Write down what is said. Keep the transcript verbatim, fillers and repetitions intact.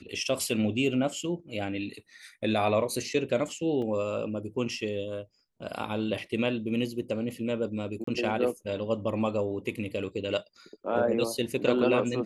الشخص المدير نفسه، يعني اللي على راس الشركه نفسه، ما بيكونش على الاحتمال بنسبه ثمانين في المية ما بيكونش عارف بالظبط. لغات برمجه وتكنيكال وكده. لا، هو ايوه، بس ده الفكره اللي انا كلها ان اقصده.